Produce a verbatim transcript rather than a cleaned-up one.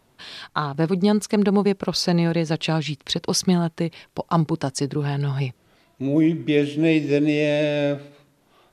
A ve Vodňanském domově pro seniory začal žít před osmi lety po amputaci druhé nohy. Můj běžný den je